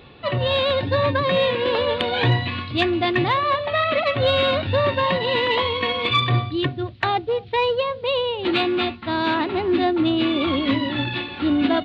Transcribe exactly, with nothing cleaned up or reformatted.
இது அதிசயமே எனக்கு ஆனந்தமே.